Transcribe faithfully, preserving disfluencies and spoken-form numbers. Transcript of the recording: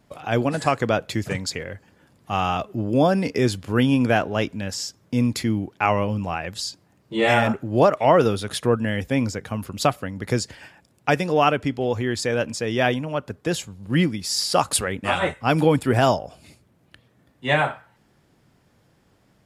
I want to talk about two things here. Uh, one is bringing that lightness into our own lives. Yeah. And what are those extraordinary things that come from suffering? Because I think a lot of people hear you say that and say, yeah, you know what, but this really sucks right now. Right. I'm going through hell. Yeah.